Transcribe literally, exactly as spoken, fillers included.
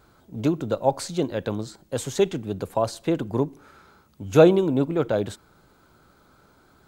due to the oxygen atoms associated with the phosphate group joining nucleotides